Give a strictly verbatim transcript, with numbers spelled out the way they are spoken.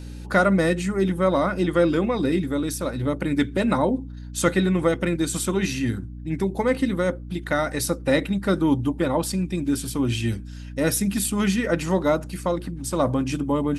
O cara médio, ele vai lá, ele vai ler uma lei, ele vai ler, sei lá, ele vai aprender penal, só que ele não vai aprender sociologia. Então, como é que ele vai aplicar essa técnica do, do penal sem entender sociologia? É assim que surge advogado que fala que, sei lá, bandido bom é bandido